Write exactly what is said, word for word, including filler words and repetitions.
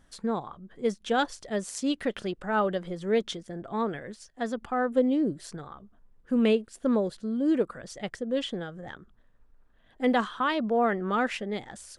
snob is just as secretly proud of his riches and honours as a parvenu snob, who makes the most ludicrous exhibition of them. And a high-born marchioness